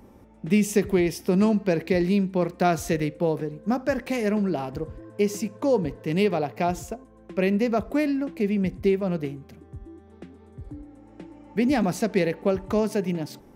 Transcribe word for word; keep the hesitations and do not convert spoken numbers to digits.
Disse questo non perché gli importasse dei poveri, ma perché era un ladro e siccome teneva la cassa, prendeva quello che vi mettevano dentro. Veniamo a sapere qualcosa di nascosto.